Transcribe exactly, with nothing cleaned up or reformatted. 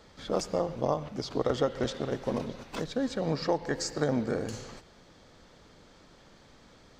Și asta va descuraja creșterea economică. Deci aici e un șoc extrem de